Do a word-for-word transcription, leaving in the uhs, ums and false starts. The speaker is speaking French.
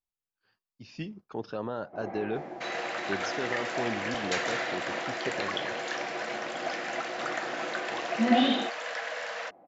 Ici, contrairement à Adele, les différents points de vue de l'attaque ont été pris séparément.